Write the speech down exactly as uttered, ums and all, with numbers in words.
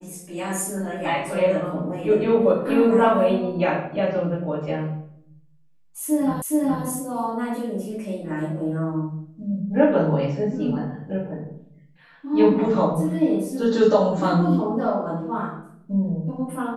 哎，对哦，又又回又绕回亚亚洲的国家。嗯，日本我也是喜欢的，日本又不同，这就东方，嗯。